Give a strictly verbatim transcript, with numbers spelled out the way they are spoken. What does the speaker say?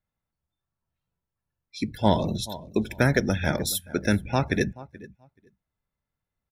He paused, looked back at the house, but then pocketed.